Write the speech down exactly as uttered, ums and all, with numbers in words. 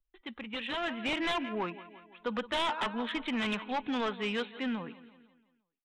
Настя придержала дверь ногой, чтобы та оглушительно не хлопнула за ее спиной.